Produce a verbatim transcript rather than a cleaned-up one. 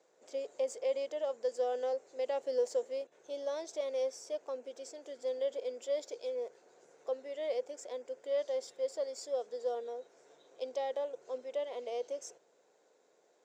As editor of the journal Metaphilosophy, he launched an essay competition to generate interest in computer ethics and to create a special issue of the journal entitled Computer and Ethics.